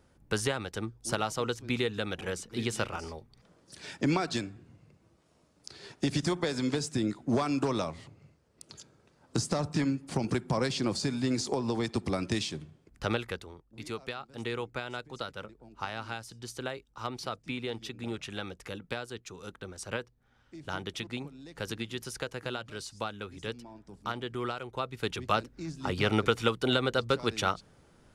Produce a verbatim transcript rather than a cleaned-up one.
በዚህ ዓመትም ሰላሳ ሁለት ቢሊዮን ለመድረስ እየሰራን ነው Imagine if Ethiopia is investing one dollar starting from preparation of seedlings all the way to plantation ተመልከቱ ኢትዮጵያ እንደ አውሮፓውያን አቆጣጠር twenty twenty-six ላይ fifty ቢሊዮን ችግኞችን ለመትከል በያዘችው እቅድ መሰረት ለአንድ ችግኝ ከዝግጅት እስከ ተከላ ድረስ ባለው ሂደት አንድ ዶላር እንኳን ቢፈጅባት አየር ንብረት ለውጥን ለመጠበቅ ብቻ